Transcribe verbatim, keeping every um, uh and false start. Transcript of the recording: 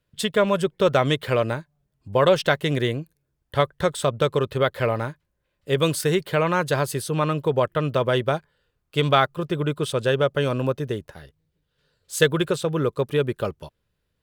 ସୂଚୀକାମଯୁକ୍ତ ଦାମୀ ଖେଳନା, ବଡ଼ ଷ୍ଟାକିଂ ରିଙ୍ଗ୍, ଠକ୍ ଠକ୍ ଶବ୍ଦ କରୁଥିବା ଖେଳଣା, ଏବଂ ସେହି ଖେଳଣା ଯାହା ଶିଶୁମାନଙ୍କୁ ବଟନ୍ ଦବାଇବା କିମ୍ବା ଆକୃତିଗୁଡ଼ିକୁ ସଜାଇବା ପାଇଁ ଅନୁମତି ଦେଇଥାଏ, ସେଗୁଡ଼ିକ ସବୁ ଲୋକପ୍ରିୟ ବିକଳ୍ପ